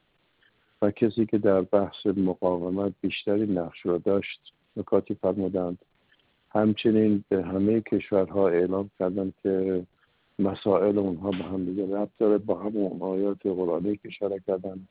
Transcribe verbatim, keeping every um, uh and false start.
و کسی که در بحث مقاومت بیشتری نقش را داشت نکاتی فرمودند. همچنین به همه کشورها اعلام کردند که مسائل اونها به هم دیگه ربط داره، با همون آیات قرآنی که اشاره کردند